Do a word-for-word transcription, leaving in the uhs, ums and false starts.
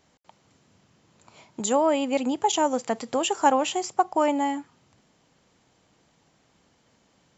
джой верни пожалуйста ты тоже хорошая спокойная